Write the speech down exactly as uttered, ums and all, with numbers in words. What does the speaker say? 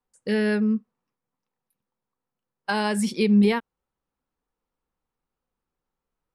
ähm, äh, sich eben mehr